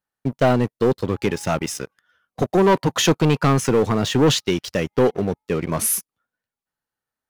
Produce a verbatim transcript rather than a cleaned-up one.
インターネットを届けるサービス。ここの特色に関するお話をしていきたいと思っております。